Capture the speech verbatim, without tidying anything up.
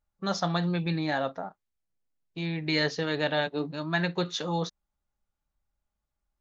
उतना समझ में भी नहीं आ रहा था कि डीएसए वगैरह, क्योंकि मैंने कुछ उस